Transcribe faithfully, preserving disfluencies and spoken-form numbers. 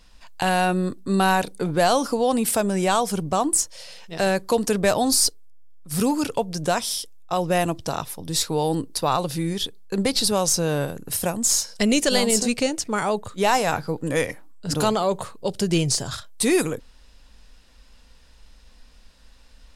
Um, maar wel gewoon in familiaal verband ja. uh, komt er bij ons vroeger op de dag al wijn op tafel. Dus gewoon twaalf uur. Een beetje zoals uh, Frans. En niet alleen Franse. In het weekend, maar ook... Ja, ja. Go- nee. Het kan ook op de dinsdag. Tuurlijk.